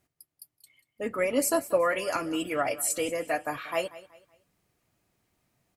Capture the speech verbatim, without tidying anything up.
The greatest authority on meteorites stated that the height